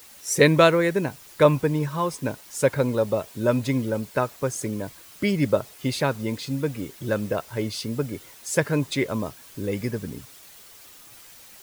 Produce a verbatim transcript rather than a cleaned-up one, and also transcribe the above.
ꯁꯦꯟꯕꯥꯔꯣꯏ ꯑꯗꯨꯅ ꯀꯝꯄꯅꯤ ꯍꯥꯎꯁꯅ ꯁꯛꯈꯪꯂꯕ ꯂꯝꯖꯤꯡ ꯂꯝꯇꯥꯛꯄꯁꯤꯡꯅ ꯄꯤꯔꯤꯕ ꯍꯤꯁꯥꯚ ꯌꯦꯡꯁꯤꯟꯕꯒꯤ ꯂꯝꯗ ꯍꯩꯁꯤꯡꯕꯒꯤ ꯁꯛꯈꯪꯆꯦ ꯑꯃ ꯂꯩꯒꯗꯕꯅꯤ꯫